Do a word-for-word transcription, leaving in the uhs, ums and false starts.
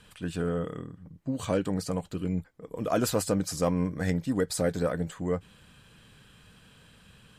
Buchhaltung ist da noch drin und alles, was damit zusammenhängt, die Webseite der Agentur.